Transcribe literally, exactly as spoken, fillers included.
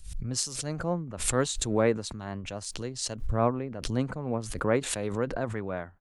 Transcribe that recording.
Missus Lincoln, the first to weigh this man justly, said proudly that Lincoln was the great favorite everywhere.